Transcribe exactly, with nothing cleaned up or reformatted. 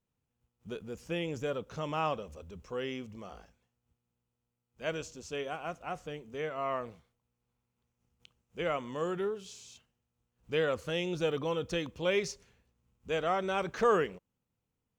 the, the things that have come out of a depraved mind. That is to say, I, I think there are, there are murders, there are things that are going to take place that are not occurring.